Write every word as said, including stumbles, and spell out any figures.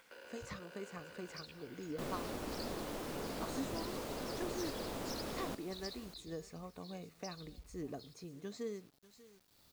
非常非常非常努力的话，老实说，就是看别人的例子的时候，都会非常理智冷静，就是就是